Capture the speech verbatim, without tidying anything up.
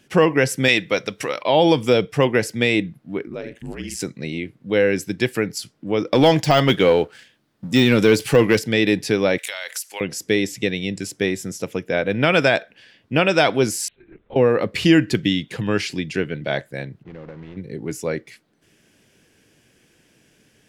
progress made, but the pro- all of the progress made w- like recently, whereas the difference was a long time ago. You know, there's progress made into like uh, exploring space, getting into space, and stuff like that, and none of that, none of that was or appeared to be commercially driven back then. You know what I mean? It was like